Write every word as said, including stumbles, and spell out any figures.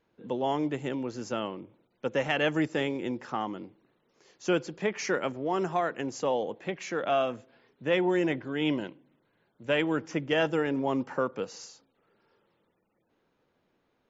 that belonged to him was his own, but they had everything in common. So it's a picture of one heart and soul, a picture of they were in agreement. They were together in one purpose.